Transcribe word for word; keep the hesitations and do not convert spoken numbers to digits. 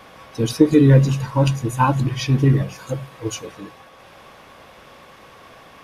Зорьсон хэргийг ажилд тохиолдсон сааль бэрхшээлийг арилгахад уушруулна.